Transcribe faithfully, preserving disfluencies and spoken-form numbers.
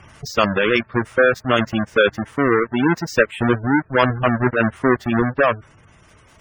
Sunday, April first, nineteen thirty-four, at the intersection of Route one hundred fourteen and Dove